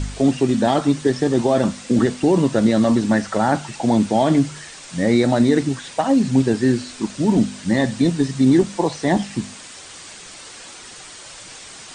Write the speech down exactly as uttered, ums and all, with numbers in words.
consolidados. A gente percebe agora um retorno também a nomes mais clássicos, como Antônio, né, e a maneira que os pais muitas vezes procuram, né, dentro desse primeiro processo